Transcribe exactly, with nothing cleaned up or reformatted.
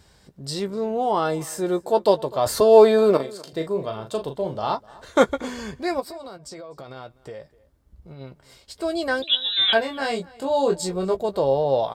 自分を愛することとかそういうのに尽きていくんかな。ちょっと飛んだでもそうなん違うかなって、うん、人に何かされないと自分のことを